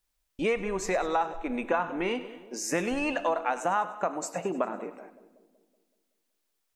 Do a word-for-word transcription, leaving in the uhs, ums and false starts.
ये भी उसे अल्लाह की निगाह में जलील और अजाब का मुस्तहिक बना देता है।